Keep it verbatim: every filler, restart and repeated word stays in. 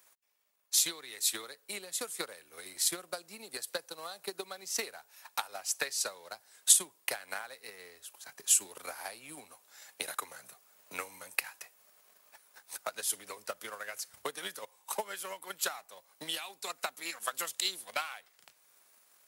Signori e signore, il signor Fiorello e il signor Baldini vi aspettano anche domani sera, alla stessa ora, su canale, eh, scusate, su Rai uno. Mi raccomando, non mancate. Adesso vi do un tappino, ragazzi. Avete visto come sono conciato? Mi autoattappino, faccio schifo, dai.